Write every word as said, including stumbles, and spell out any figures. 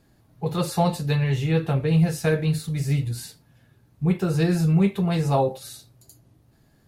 Outras fontes de energia também recebem subsídios, muitas vezes muito mais altos.